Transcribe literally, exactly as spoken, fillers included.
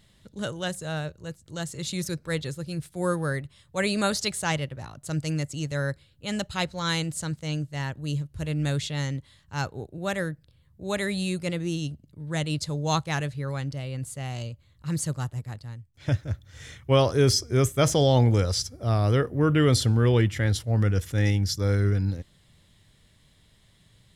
less uh, less less issues with bridges. Looking forward, what are you most excited about? Something that's either in the pipeline, something that we have put in motion. Uh, what are what are you going to be ready to walk out of here one day and say, I'm so glad that got done? Well, it's, it's that's a long list. Uh, we're doing some really transformative things, though, and